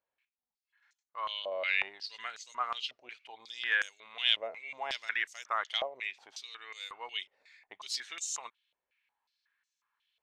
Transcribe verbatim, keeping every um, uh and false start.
Ah, euh, je vais m'arranger pour y retourner euh, au, moins avant, au moins avant les fêtes encore, mais c'est ça, là. Euh, ouais, oui. Écoute, c'est sûr, si on